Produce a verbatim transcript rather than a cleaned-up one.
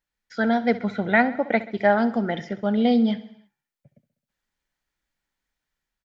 Zonas de Pozo Blanco practicaban comercio con leña.